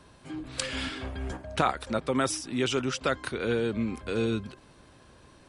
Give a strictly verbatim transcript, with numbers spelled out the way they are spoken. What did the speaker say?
Tak, natomiast jeżeli już tak... Yy, yy,